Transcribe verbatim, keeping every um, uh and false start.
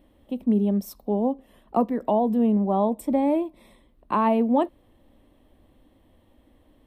Psychic Medium School. I hope you're all doing well today. I want